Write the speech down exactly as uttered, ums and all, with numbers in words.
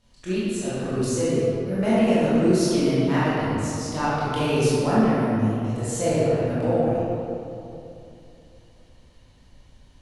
Streets of Peru City, where many of the blue-skinned inhabitants stop to gaze wonderingly at the sailor and the boy.